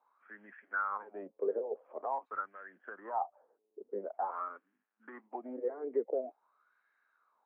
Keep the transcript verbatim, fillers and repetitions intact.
semifinale dei playoff, no? Per andare in Serie A. Eh, devo dire anche con